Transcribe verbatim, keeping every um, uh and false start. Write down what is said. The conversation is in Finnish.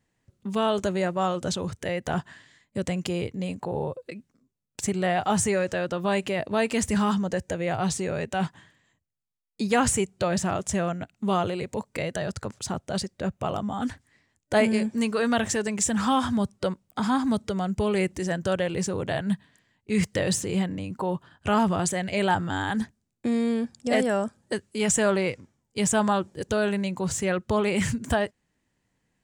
valtavia valtasuhteita, jotenkin niin kuin, silleen, asioita, joita on vaikea, vaikeasti hahmotettavia asioita. Ja sitten toisaalta se on vaalilipukkeita, jotka saattaa syttyä palamaan. Tai mm. niin kuin ymmärrätkö jotenkin sen hahmottom, hahmottoman poliittisen todellisuuden yhteys siihen niin kuin rahvaaseen elämään. Mm, joo, et, joo. Et, ja se oli, ja samalla toi oli niin kuin siellä poli, tai